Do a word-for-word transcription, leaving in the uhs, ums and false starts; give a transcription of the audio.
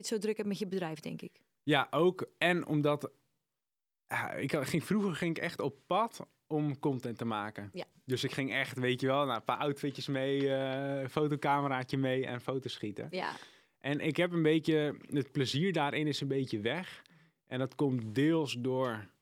het zo druk hebt met je bedrijf, denk ik. Ja, ook. En omdat ja, ik ging, vroeger ging ik echt op pad om content te maken. Ja. Dus ik ging echt, weet je wel, nou, een paar outfitjes mee, uh, fotocameraatje mee en foto's schieten. Ja. En ik heb een beetje, het plezier daarin is een beetje weg. En dat komt deels door